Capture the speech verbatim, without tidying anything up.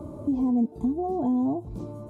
We have an LOL,